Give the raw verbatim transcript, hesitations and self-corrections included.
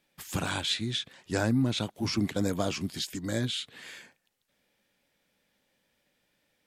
φράσεις για να μην μας ακούσουν και ανεβάζουν τις τιμές.